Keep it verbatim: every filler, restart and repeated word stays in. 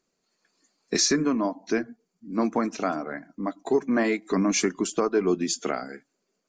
Essendo notte, non può entrare, ma Courtney conosce il custode e lo distrae.